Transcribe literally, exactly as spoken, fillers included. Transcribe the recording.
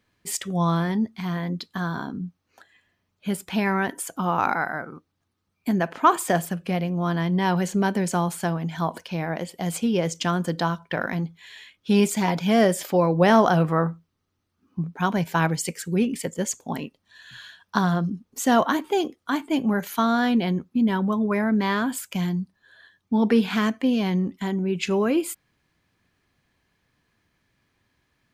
one, and um, his parents are in the process of getting one. I know his mother's also in healthcare as, as he is. John's a doctor, and he's had his for well over probably five or six weeks at this point. Um, so I think, I think we're fine, and, you know, we'll wear a mask and we'll be happy and, and rejoice.